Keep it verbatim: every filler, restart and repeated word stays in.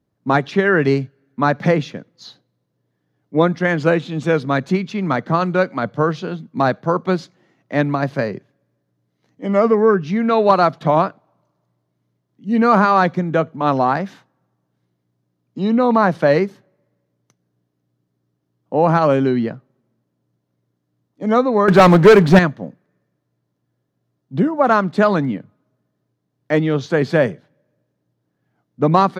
my charity, my patience. One translation says, my teaching, my conduct, my person, my purpose, and my faith. In other words, you know what I've taught. You know how I conduct my life. You know my faith. Oh, hallelujah. In other words, I'm a good example. Do what I'm telling you, and you'll stay safe. The